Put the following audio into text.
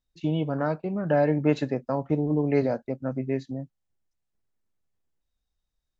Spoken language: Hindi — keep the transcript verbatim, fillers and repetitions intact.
चीनी बना के मैं डायरेक्ट बेच देता हूँ, फिर वो लोग ले जाते हैं अपना विदेश में।